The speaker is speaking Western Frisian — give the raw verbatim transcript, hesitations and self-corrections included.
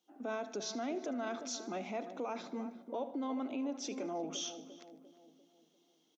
waard de sneintenachts mei hertklachten opnommen yn it sikehûs.